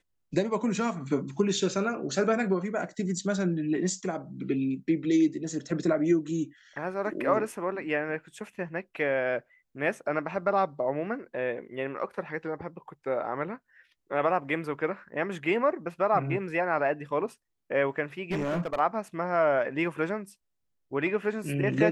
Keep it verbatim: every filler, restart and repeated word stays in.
ده بيبقى كله شهر في في كل سنه. وساعات بقى هناك بيبقى في بقى اكتيفيتيز، مثلا الناس بتلعب بالبي بليد، الناس اللي بتحب تلعب يوجي. عايز اقول لك اه و... لسه بقول لك يعني انا كنت شفت هناك آه، ناس. انا بحب العب عموما آه، يعني من اكتر الحاجات اللي انا بحب كنت اعملها، انا بلعب جيمز وكده يعني، مش جيمر بس بلعب مم. جيمز يعني على قدي خالص. آه، وكان في جيم كنت يا بلعبها اسمها ليج اوف ليجندز. وليج اوف ليجندز ديت فيها